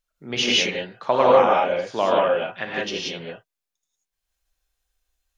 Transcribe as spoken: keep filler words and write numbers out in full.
Michigan, Colorado, Florida, and Virginia.